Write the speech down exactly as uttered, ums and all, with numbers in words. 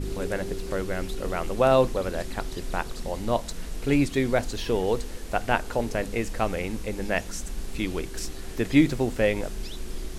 employee benefits programs around the world, whether they're captive backed or not. Please do rest assured that that content is coming in the next few weeks. The beautiful thing